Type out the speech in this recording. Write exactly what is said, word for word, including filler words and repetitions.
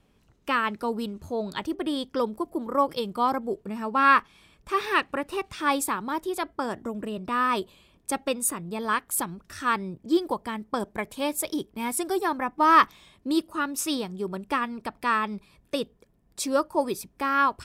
การกวินพงศ์อธิบดีกรมควบคุมโรคเองก็ระบุนะคะว่าถ้าหากประเทศไทยสามารถที่จะเปิดโรงเรียนได้จะเป็นสัญลักษณ์สำคัญยิ่งกว่าการเปิดประเทศซะอีกนะซึ่งก็ยอมรับว่ามีความเสี่ยงอยู่เหมือนกันกับการติดเชื้อโควิด สิบเก้า